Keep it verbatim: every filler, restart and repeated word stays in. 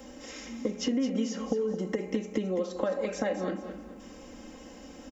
Actually, this whole detective thing was quite exciting.